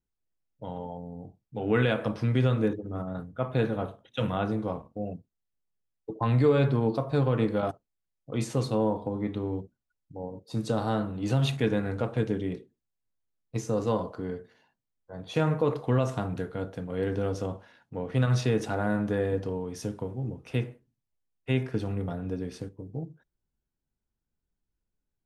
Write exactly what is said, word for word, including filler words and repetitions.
어, 뭐 원래 약간 붐비던 데지만 카페가 좀 많아진 것 같고, 또 광교에도 카페 거리가 있어서 거기도 뭐 진짜 한 이, 삼십 개 되는 카페들이 있어서 그 약간 취향껏 골라서 가면 될 것 같아. 뭐 예를 들어서 뭐 휘낭시에 잘하는 데도 있을 거고, 뭐 케이크, 케이크 종류 많은 데도 있을 거고,